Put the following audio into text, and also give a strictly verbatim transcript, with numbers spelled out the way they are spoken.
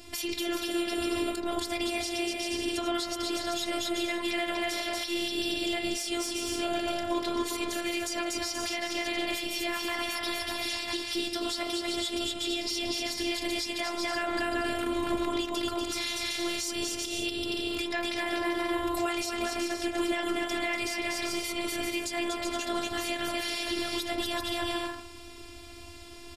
Si quiero que me gustaría ser todos estos días no se subirán y la aquí la visión o todo el centro de Dios a veces claramente beneficia y que todos aquellos que sufrían ciencias tienes necesidad de un político pues que tengan claro cuál es la situación que pueda lograr esa centro derecha y no todos lo van a hacer y me gustaría